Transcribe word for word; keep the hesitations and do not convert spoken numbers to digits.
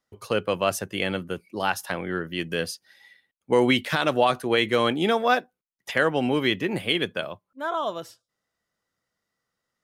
clip of us at the end of the last time we reviewed this, where we kind of walked away going, you know what? Terrible movie. I didn't hate it though. Not all of us.